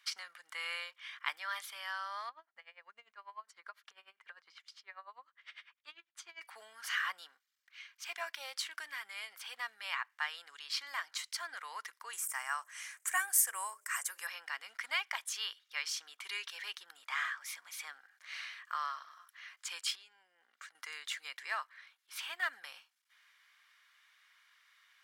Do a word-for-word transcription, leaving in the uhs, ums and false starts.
시는 분들 안녕하세요. 네, 오늘도 즐겁게 들어주십시오. 일칠공사 님, 새벽에 출근하는 세남매 아빠인 우리 신랑 추천으로 듣고 있어요. 프랑스로 가족 여행 가는 그날까지 열심히 들을 계획입니다. 웃음 웃음. 어, 제 지인분들 중에도요, 세남매